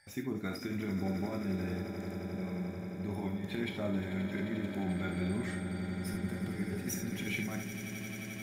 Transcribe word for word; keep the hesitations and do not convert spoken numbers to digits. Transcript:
Sigur că strângem bomboanele duhovnicești ale întâlnirii cu un bebeluș. Suntem pregătiți să ducem și mai